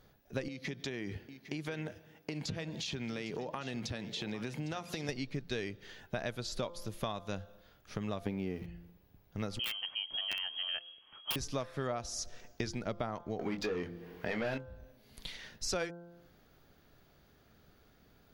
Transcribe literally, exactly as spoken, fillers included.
that you could do, even intentionally or unintentionally. There's nothing that you could do that ever stops the Father from loving you. And that's His love for us isn't about what we do. Amen? So